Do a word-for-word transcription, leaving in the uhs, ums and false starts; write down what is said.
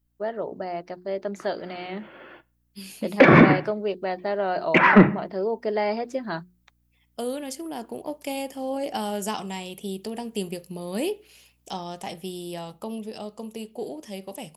Quá rượu bà cà phê tâm sự nè. Tình hình bà công việc bà sao rồi? Ổn không? Mọi thứ ok la hết chứ hả? Ừ, nói chung là cũng ok thôi. Ờ, dạo này thì tôi đang tìm việc mới. Ờ, tại vì ờ, công vi- ờ, công ty cũ thấy có vẻ